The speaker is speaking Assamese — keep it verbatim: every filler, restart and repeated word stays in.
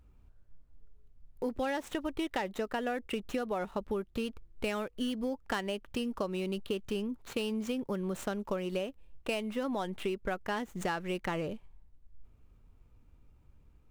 উপ-ৰাষ্ট্ৰপতিৰ কাৰ্যকালৰ তৃতীয় বৰ্ষপূৰ্তিত তেওঁৰ ই-বুক কানেক্টিং কমিউনিকেটিং চেঞ্জিং উন্মোচন কৰিলে কেন্দ্ৰীয় মন্ত্ৰী প্ৰকাশ জাভড়েকাৰে।